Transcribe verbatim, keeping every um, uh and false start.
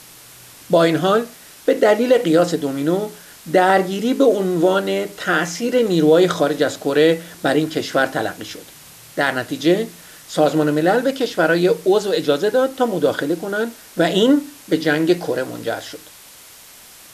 با این حال به دلیل قیاس دومینو درگیری به عنوان تأثیر نیروهای خارج از کره بر این کشور تلقی شد. در نتیجه سازمان ملل به کشورهای عضو اجازه داد تا مداخله کنند و این به جنگ کره منجر شد.